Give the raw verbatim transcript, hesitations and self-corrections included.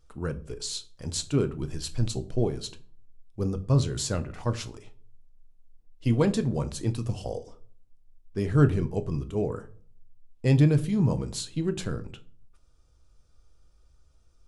read this and stood with his pencil poised when the buzzer sounded harshly. He went at once into the hall. They heard him open the door, and in a few moments he returned.